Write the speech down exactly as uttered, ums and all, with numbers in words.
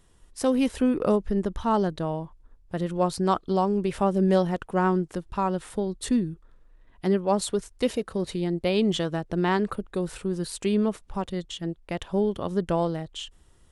So he threw open the parlour door, but it was not long before the mill had ground the parlour full too, and it was with difficulty and danger that the man could go through the stream of pottage and get hold of the door latch.